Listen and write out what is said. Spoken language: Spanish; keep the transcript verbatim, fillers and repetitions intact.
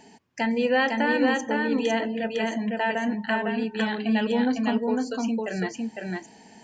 Candidata, Candidata Miss Bolivia, representaran a Bolivia en algunos, en algunos concursos internacionales.